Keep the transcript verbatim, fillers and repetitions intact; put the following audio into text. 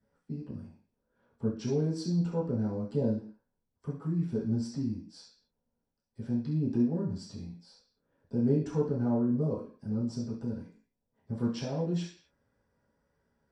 feebly. For joy at seeing Torpenhow again, for grief at misdeeds, if indeed they were misdeeds, that made Torpenhow remote and unsympathetic, and for childish